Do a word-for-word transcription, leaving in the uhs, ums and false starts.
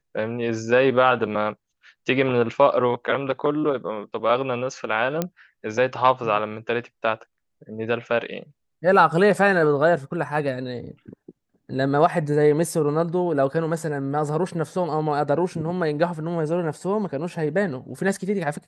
فاهمني؟ ازاي بعد ما تيجي من الفقر والكلام ده كله يبقى تبقى اغنى الناس في العالم، ازاي تحافظ على المنتاليتي بتاعتك؟ ان ده الفرق يعني. هي العقليه فعلا اللي بتغير في كل حاجه يعني. لما واحد زي ميسي ورونالدو لو كانوا مثلا ما اظهروش نفسهم او ما قدروش ان هم ينجحوا في ان هم يظهروا نفسهم، ما كانوش هيبانوا. وفي ناس كتير على فكره